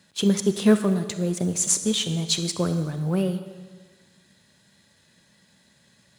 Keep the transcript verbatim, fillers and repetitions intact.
She must be careful not to raise any suspicion that she was going to run away.